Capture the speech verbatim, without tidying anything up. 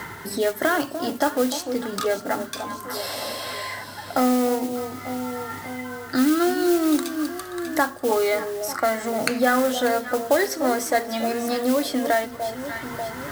евро. Итого четыре евро. Ну, такое скажу. Я уже попользовалась одним, и мне не очень нравится.